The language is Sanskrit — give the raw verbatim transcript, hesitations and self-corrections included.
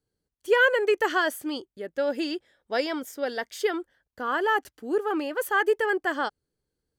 अत्यानन्दितः अस्मि यतो हि वयं स्वलक्ष्यं कालात् पूर्वमेव साधितवन्तः!